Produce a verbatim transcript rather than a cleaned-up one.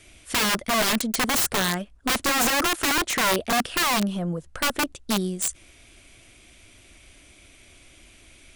filled and mounted to the sky, lifting Zurgle from a tree and carrying him with perfect ease.